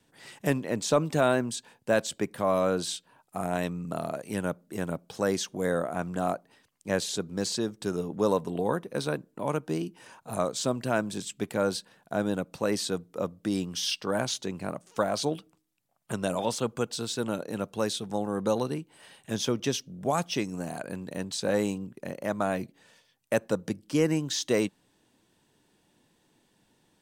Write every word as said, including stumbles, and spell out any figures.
And and sometimes that's because I'm uh, in a in a place where I'm not as submissive to the will of the Lord as I ought to be. Uh, sometimes it's because I'm in a place of, of being stressed and kind of frazzled, and that also puts us in a in a place of vulnerability. And so just watching that and, and saying, am I at the beginning stage